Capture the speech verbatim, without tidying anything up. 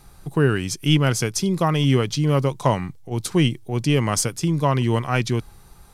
For queries, email us at team ghana e u at gmail dot com or tweet or D M us at Team Ghana E U on I G or